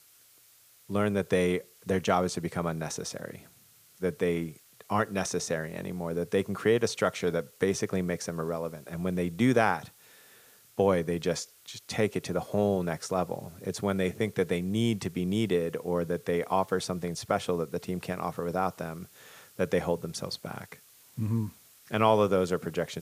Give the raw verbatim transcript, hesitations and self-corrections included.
learn that they their job is to become unnecessary, that they aren't necessary anymore, that they can create a structure that basically makes them irrelevant. And when they do that, boy, they just, just take it to the whole next level. It's when they think that they need to be needed or that they offer something special that the team can't offer without them that they hold themselves back. Mm-hmm. And all of those are projections.